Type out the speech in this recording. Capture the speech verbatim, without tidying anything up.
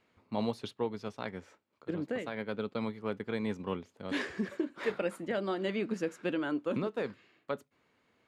mamos išsprogusios akys. Rimtai? Pasakė, kad rytoj mokykloje tikrai neis brolis. Tai, tai prasidėjo nuo nevykusių eksperimentų. Nu taip, pats